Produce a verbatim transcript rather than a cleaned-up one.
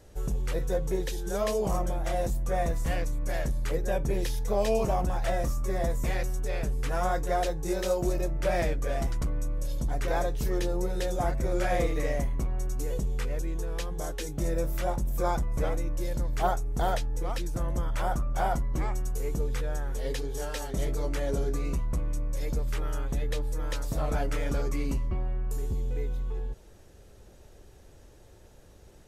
If that bitch low, I'ma ass fast. If that bitch cold, I'ma ass dance. Now I gotta deal her with a baby. I gotta treat her really like a lady. Yeah, baby, know I'm about to get it flop, flop. Daddy get them up, up. Bitches on my up, up. It go shine, it go shine, it go melody. It go flying, it go flying, sound like melody.